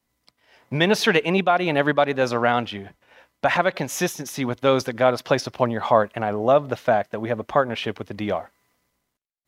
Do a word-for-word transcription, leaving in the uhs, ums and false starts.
Minister to anybody and everybody that's around you, but have a consistency with those that God has placed upon your heart. And I love the fact that we have a partnership with the D R.